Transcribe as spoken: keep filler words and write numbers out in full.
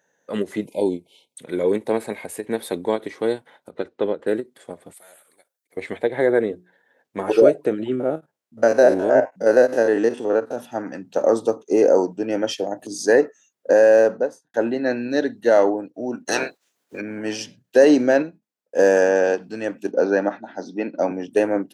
بيبقى مفيد قوي. لو انت مثلا حسيت نفسك جوعت شوية أكلت طبق تالت ف... ف... ف... مش محتاج حاجة تانية مع شوية هو تمرين بقى. والله. بدأت بدأت أريليت وبدأت أفهم أنت قصدك إيه أو الدنيا ماشية معاك إزاي. آه بس خلينا نرجع ونقول إن مش دايما آه الدنيا بتبقى زي ما إحنا حاسبين، أو مش دايما